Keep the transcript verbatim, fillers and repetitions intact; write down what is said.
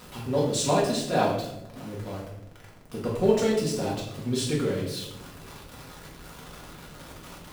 "I've not the slightest doubt," I replied, "that the portrait is that of Mister Grace."